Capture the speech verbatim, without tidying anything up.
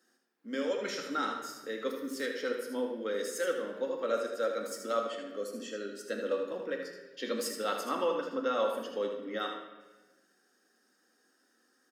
מאוד משכנעת. Ghost in the Shell עצמו הוא סרט במקור, אבל אז יצא גם סדרה בשם Ghost in the Shell Standalone Complex, שגם הסדרה עצמה מאוד נחמדה, האופן שבו היא בנויה.